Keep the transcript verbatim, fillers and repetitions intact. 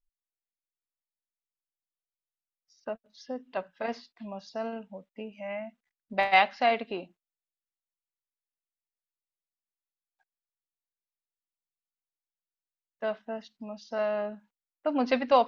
सबसे toughest muscle होती है बैक साइड की। टफेस्ट मसल, तो मुझे भी तो